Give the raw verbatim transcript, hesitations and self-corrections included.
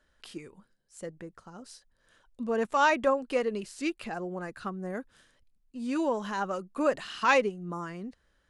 you," said Big Klaus. "But if I don't get any sea cattle when I come there, you will have a good hiding, mind."